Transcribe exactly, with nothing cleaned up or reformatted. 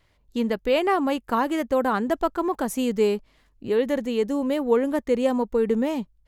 இந்த பேனா மை காகிதத்தோட அந்தப் பக்கமும் கசியுதே... எழுதுறது எதுவுமே ஒழுங்கா தெரியாம போய்டுமே...